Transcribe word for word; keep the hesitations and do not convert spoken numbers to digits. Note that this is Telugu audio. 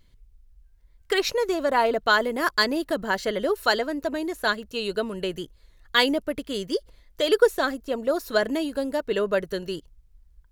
కృష్ణదేవరాయల పాలన అనేక భాషలలో ఫలవంతమైన సాహిత్యయుగం ఉండేది, అయినప్పటికీ ఇది తెలుగు సాహిత్యంలో స్వర్ణయుగంగా పిలువబడుతుంది.